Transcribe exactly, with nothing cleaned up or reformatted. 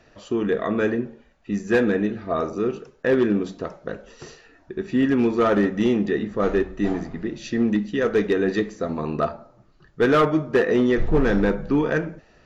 Usulü amelin fi zemenil hazır evil mustakbel. Fiili muzari deyince ifade ettiğimiz gibi şimdiki ya da gelecek zamanda. Ve la budde en yekune mebduen